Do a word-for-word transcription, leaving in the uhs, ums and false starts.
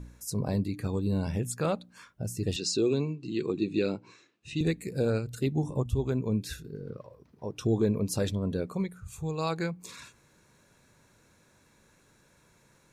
Zum einen die Carolina Helsgaard als die Regisseurin, die Olivia Fiewek, äh, Drehbuchautorin und äh, Autorin und Zeichnerin der Comicvorlage.